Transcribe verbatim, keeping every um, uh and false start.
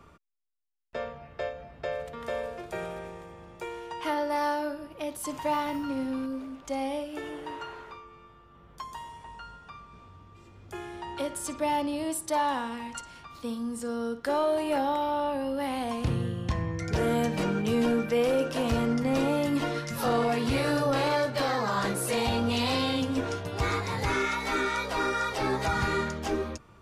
Hello, it's a brand new day. It's a brand new start. Things will go your way. Live a new beginning. For you will go on singing.